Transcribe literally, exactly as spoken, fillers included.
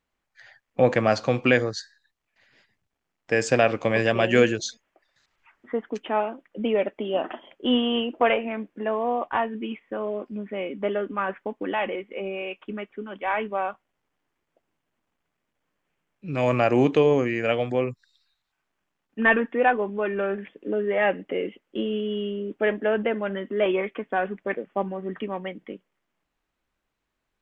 como que más complejos. Entonces se la recomiendo, se Ok, llama Yoyos. se escucha divertida. Y, por ejemplo, has visto, no sé, de los más populares, eh, Kimetsu no Yaiba. No, Naruto y Dragon Ball. Naruto y Dragon Ball, los, los de antes. Y, por ejemplo, Demon Slayer, que estaba súper famoso últimamente.